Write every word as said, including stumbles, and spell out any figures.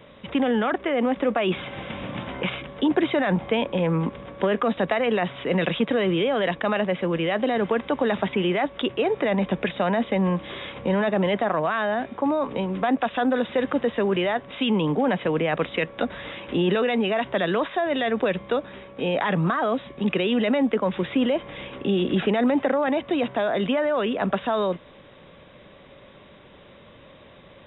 Destino el norte de nuestro país. Es impresionante eh, poder constatar en, las, en el registro de video de las cámaras de seguridad del aeropuerto con la facilidad que entran estas personas en, en una camioneta robada, cómo eh, van pasando los cercos de seguridad, sin ninguna seguridad por cierto, y logran llegar hasta la losa del aeropuerto eh, armados increíblemente con fusiles y, y finalmente roban esto y hasta el día de hoy han pasado